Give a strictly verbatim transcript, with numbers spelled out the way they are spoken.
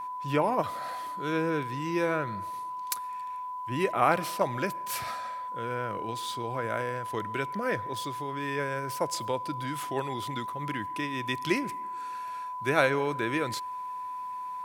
Ja, vi, vi er samlet, og så har jeg forberedt meg, og så får vi satse på at du får noe som du kan bruke i ditt liv. Det er jo det vi ønsker.